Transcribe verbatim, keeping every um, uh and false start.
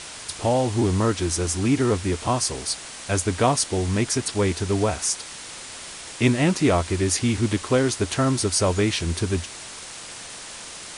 It's Paul who emerges as leader of the apostles, as the gospel makes its way to the West. In Antioch it is he who declares the terms of salvation to the